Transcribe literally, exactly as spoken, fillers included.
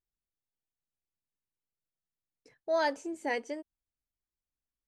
哇，听起来真